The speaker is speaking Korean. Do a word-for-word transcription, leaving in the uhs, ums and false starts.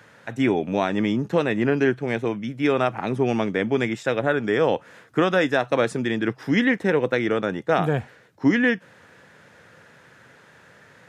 라디오 뭐 아니면 인터넷 이런 데를 통해서 미디어나 방송을 막 내보내기 시작을 하는데요. 그러다 이제 아까 말씀드린 대로 구일일 테러가 딱 일어나니까 네. 구일일